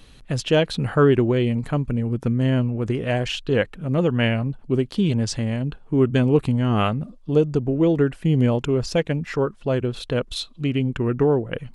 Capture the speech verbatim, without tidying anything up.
As Jackson hurried away in company with the man with the ash stick, another man, with a key in his hand, who had been looking on, led the bewildered female to a second short flight of steps leading to a doorway.